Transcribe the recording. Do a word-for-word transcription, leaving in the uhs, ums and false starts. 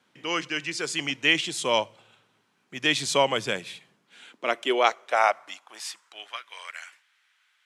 dois, Deus disse assim, me deixe só. Me deixe só, Moisés, para que eu acabe com esse povo agora.